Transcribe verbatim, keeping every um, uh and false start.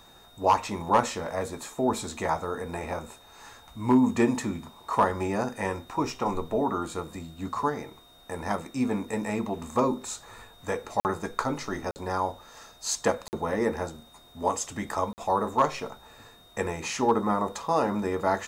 watching Russia as its forces gather, and they have moved into Crimea and pushed on the borders of the Ukraine, and have even enabled votes that part of the country has now stepped away and has wants to become part of Russia. In a short amount of time, they have actually